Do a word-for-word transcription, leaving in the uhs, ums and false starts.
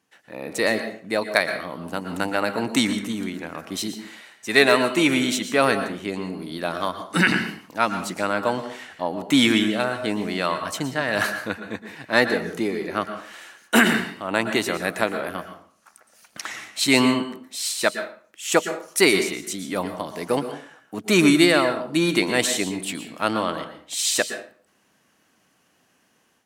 诶，这爱了解啦吼，毋通毋通干那讲地位地位啦吼，其实一个人有地位是表现伫行为啦吼，啊，毋是干那讲哦有地位啊行为哦啊凊彩啦，安尼就毋对啦吼。好，咱继续来读落来吼。先摄属这些之用吼，就是讲有地位了，你一定爱成就安怎呢？摄